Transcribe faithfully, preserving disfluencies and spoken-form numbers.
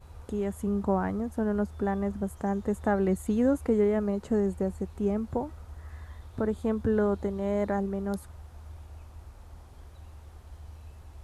aquí a cinco años. Son unos planes bastante establecidos que yo ya me he hecho desde hace tiempo. Por ejemplo, tener al menos